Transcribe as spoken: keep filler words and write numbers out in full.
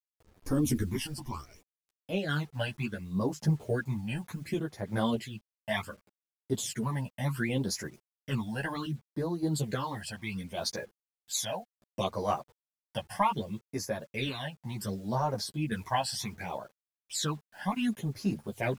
Terms and conditions apply. A I might be the most important new computer technology ever. It's storming every industry, and literally billions of dollars are being invested. So, buckle up. The problem is that A I needs a lot of speed and processing power. So, how do you compete without